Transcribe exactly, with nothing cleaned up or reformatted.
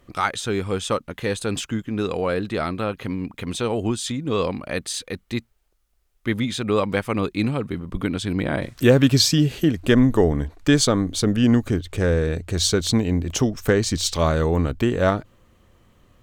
rejser i horisont og kaster en skygge ned over alle de andre. Kan man, kan man så overhovedet sige noget om, at, at det beviser noget om, hvad for noget indhold vi vil begynde at se mere af? Ja, vi kan sige helt gennemgående. Det, som, som vi nu kan, kan, kan sætte sådan en to facitstreger under, det er,